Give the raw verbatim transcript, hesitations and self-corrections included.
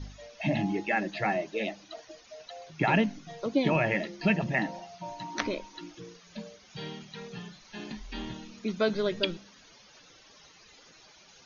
And you gotta try again. Got it? Okay. Go ahead. Click a pen. Okay. These bugs are like those